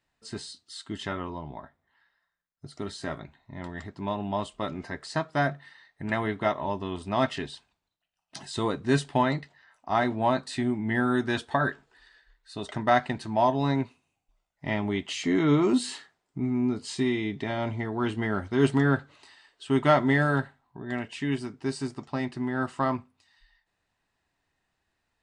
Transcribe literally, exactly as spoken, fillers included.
Let's just scooch out a little more. Let's go to seven. And we're going to hit the middle mouse button to accept that. And now we've got all those notches. So at this point, I want to mirror this part. So let's come back into modeling. And we choose, let's see, down here, where's mirror? There's mirror. So we've got mirror. We're going to choose that this is the plane to mirror from.